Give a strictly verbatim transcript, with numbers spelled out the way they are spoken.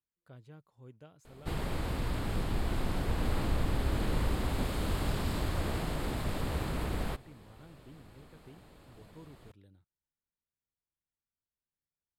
ᱠᱟᱡᱟᱠ ᱦᱚᱭᱫᱟᱜ ᱥᱟᱞᱟᱜ ᱟᱹᱰᱤ ᱢᱟᱨᱟᱝ ᱵᱤᱧ ᱧᱮᱞ ᱠᱟᱛᱮᱧ ᱵᱚᱛᱚᱨ ᱩᱛᱟᱹᱨ ᱞᱮᱱᱟ ᱾